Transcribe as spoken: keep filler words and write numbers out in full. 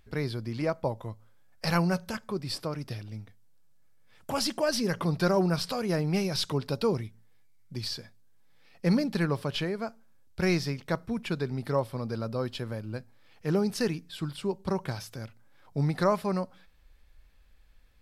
preso di lì a poco, era un attacco di storytelling. «Quasi quasi racconterò una storia ai miei ascoltatori», disse. E mentre lo faceva, prese il cappuccio del microfono della Deutsche Welle e lo inserì sul suo Procaster, un microfono